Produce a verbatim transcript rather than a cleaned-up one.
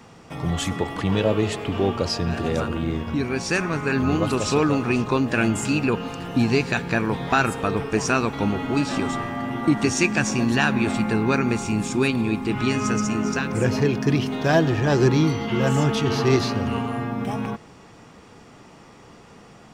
Como si por primera vez tu boca se entreabriera. Y reservas del mundo solo un rincón tranquilo y dejas caer los párpados pesados como juicios y te secas sin labios y te duermes sin sueño y te piensas sin sangre. Tras el cristal ya gris la noche cesa.